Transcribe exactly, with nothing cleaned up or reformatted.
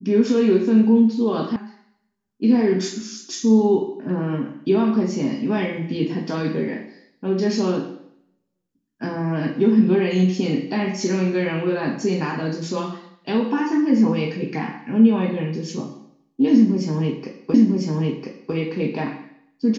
比如说有一份工作，他一开始出出嗯一万块钱，一万人民币，他招一个人，然后这时候嗯有很多人应聘，但是其中一个人为了自己拿到就说，哎我八千块钱我也可以干，然后另外一个人就说六千块钱我也干，五千块钱我也干，我也可以干。